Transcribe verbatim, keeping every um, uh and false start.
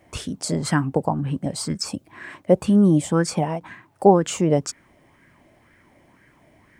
体制上不公平的事情。就听你说起来，过去的